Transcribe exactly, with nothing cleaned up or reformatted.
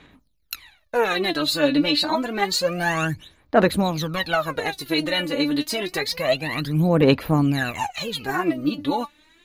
Uh, net als uh, de meeste andere mensen, uh, dat ik 's morgens op bed lag en bij R T V Drenthe even de teletext kijken. En toen hoorde ik van, uh, hij is banen niet door.